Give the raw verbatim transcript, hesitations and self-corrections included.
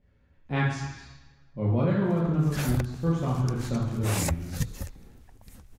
Axes, or whatever weapon of offense first offered itself to their hands.